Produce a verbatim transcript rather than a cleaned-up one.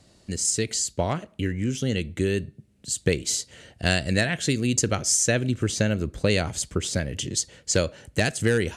in the sixth spot, you're usually in a good space. Uh, and that actually leads to about seventy percent of the playoffs percentages. So that's very